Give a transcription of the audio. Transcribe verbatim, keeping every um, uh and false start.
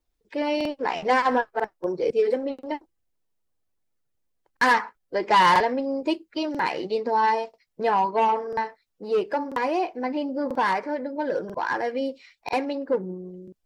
cái máy nào mà bạn muốn giới thiệu cho mình đó. À, với cả là mình thích cái máy điện thoại nhỏ gọn mà dễ cầm tay ấy, màn hình vừa phải thôi, đừng có lớn quá, tại vì em mình cũng